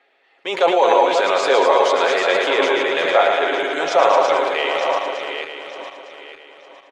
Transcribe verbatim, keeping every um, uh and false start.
minkä luonnollisena seurauksena heidän kielellinen päättelykykynsä on heikko.